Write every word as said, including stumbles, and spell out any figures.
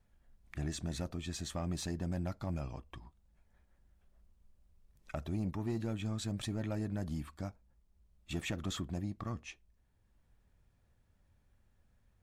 Měli jsme za to, že se s vámi sejdeme na Kamelotu. A to jim pověděl, že ho sem přivedla jedna dívka, že však dosud neví proč.